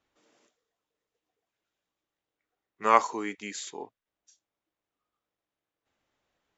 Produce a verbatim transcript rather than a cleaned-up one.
нахуй иди со